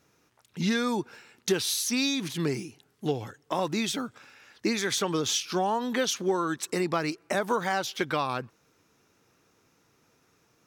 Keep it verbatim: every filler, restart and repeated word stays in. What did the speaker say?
You deceived me, Lord. Oh, these are, these are some of the strongest words anybody ever has to God.